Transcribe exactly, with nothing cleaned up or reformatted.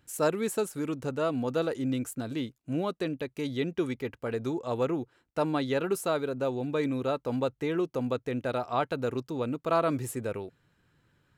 Services ವಿರುದ್ಧದ ಮೊದಲ ಇನ್ನಿಂಗ್ಸ್ನಲ್ಲಿ ಮೂವತ್ತೆಂಟಕ್ಕೆ ಎಂಟು ವಿಕೆಟ್ ಪಡೆದು ಅವರು ತಮ್ಮ ಎರಡು ಸಾವಿರದ ಒಂಬೈನೂರ ತೊಂಬತ್ತೇಳು ತೊಂಬತ್ತೆಂಟರ ಆಟದ ಋತುವನ್ನು ಪ್ರಾರಂಭಿಸಿದರು.